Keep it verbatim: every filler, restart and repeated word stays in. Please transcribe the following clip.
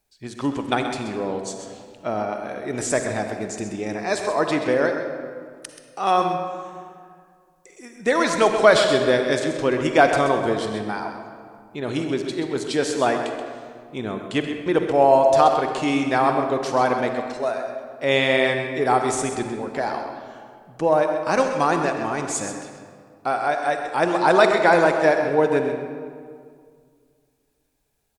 his group of nineteen-year-olds uh, in the second half against Indiana. As for R J Barrett, um, there is no question that, as you put it, he got tunnel vision him out. You know, he was. It was just like, you know, give me the ball, top of the key. Now I'm going to go try to make a play, and it obviously didn't work out. But I don't mind that mindset. I I I, I like a guy like that more than